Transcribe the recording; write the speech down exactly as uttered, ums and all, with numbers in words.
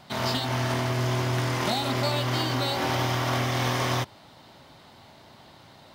Belo corretivo.